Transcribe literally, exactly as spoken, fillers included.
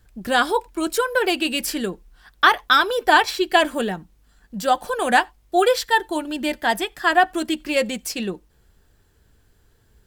গ্রাহক প্রচণ্ড রেগে গেছিল আর আমি তার শিকার হলাম যখন ওরা পরিষ্কার কর্মীদের কাজে খারাপ প্রতিক্রিয়া দিচ্ছিল।